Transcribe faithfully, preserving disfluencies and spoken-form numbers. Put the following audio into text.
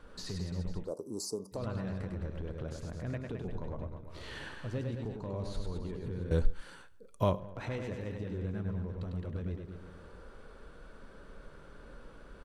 talán elkerülhetőek lesznek. Ennek több oka van. Az egyik oka az, hogy ö, a helyzet egyelőre nem romlott annyira bevét.